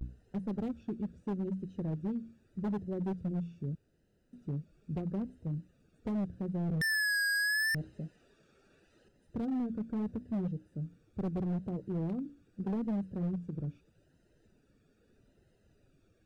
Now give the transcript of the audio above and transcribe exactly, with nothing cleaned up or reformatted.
а собравший их все вместе чародей будет владеть мощью, богатством, станет хозяином смерти. Странная какая-то книжица, пробормотал Иоанн, глядя на страницу брошки.